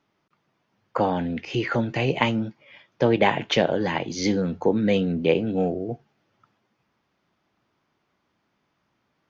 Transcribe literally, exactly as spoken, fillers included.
Còn khi không thấy anh tôi đã trở lại giường của mình để ngủ